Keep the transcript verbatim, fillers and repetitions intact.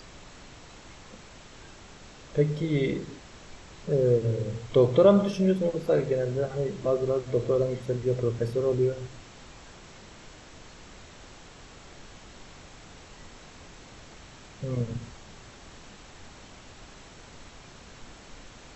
Peki e, doktora mı düşünüyorsun yoksa genelde hani bazıları doktoradan yükseliyor, profesör oluyor. Hmm.